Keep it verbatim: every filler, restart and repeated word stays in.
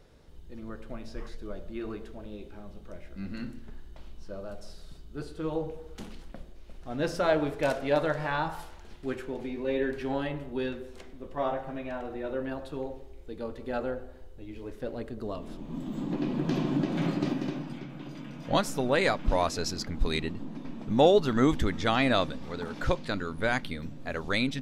anywhere twenty-six to ideally twenty-eight pounds of pressure. Mm-hmm. So that's this tool. On this side, we've got the other half, which will be later joined with the product coming out of the other mill tool. They go together. They usually fit like a glove. Once the layup process is completed, the molds are moved to a giant oven where they are cooked under a vacuum at a range of